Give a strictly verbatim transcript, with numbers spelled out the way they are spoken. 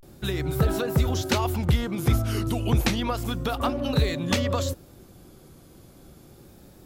Leben, selbst wenn sie uns Strafen geben, siehst du uns niemals mit Beamten reden. Lieber